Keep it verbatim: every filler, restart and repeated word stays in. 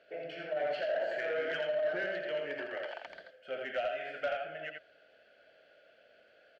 into my chest. So you don't, clearly don't need the brush. So if you got to use the bathroom in your